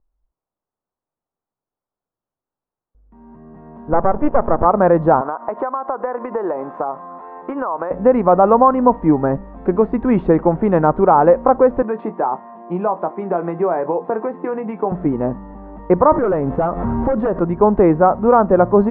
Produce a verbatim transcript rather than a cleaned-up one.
La partita fra Parma e Reggiana è chiamata Derby dell'Enza. Il nome deriva dall'omonimo fiume, che costituisce il confine naturale fra queste due città, in lotta fin dal Medioevo per questioni di confine. E proprio l'Enza fu oggetto di contesa durante la cosiddetta